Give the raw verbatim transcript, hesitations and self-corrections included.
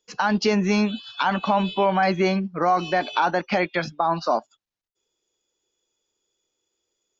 It's unchanging, uncompromising rock that other characters bounce off.